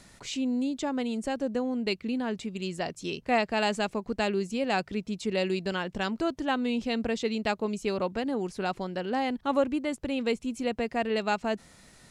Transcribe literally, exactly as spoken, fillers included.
și nici amenințată de un declin al civilizației. Kaja Kallas a făcut aluzie la criticile lui Donald Trump. Tot la München, președinta Comisiei Europene, Ursula von der Leyen, a vorbit despre investițiile pe care le va face